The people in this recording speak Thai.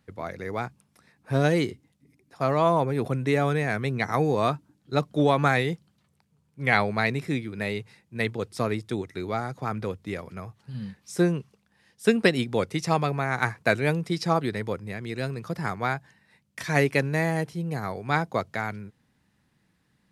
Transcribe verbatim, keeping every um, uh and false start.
บ่อยๆเลยว่าเฮ้ยทาโร่มาอยู่คนเดียวเนี่ยไม่เหงาเหรอแล้วกลัวไหมเหงาไหมนี่คืออยู่ในในบท solitude หรือว่าความโดดเดี่ยวเนาะซึ่งซึ่งเป็นอีกบทที่ชอบมากๆอ่ะแต่เรื่องที่ชอบอยู่ในบทเนี้ยมีเรื่องนึงเขาถามว่าใครกันแน่ที่เหงามากกว่ากัน